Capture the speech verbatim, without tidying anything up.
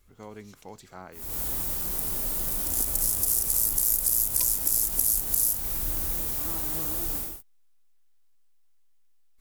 Recording forty-five.